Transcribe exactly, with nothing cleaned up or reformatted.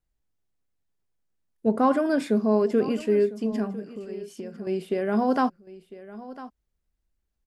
我高中的时候就一直经常会喝一些，然后到